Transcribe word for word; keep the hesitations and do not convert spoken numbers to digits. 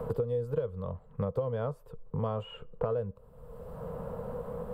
To nie jest drewno, natomiast masz talent.